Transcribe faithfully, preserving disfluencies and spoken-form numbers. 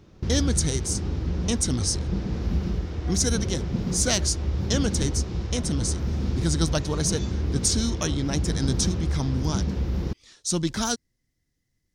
imitates intimacy. Let me say that again. Sex imitates intimacy because it goes back to what I said. The two are united and the two become one. So because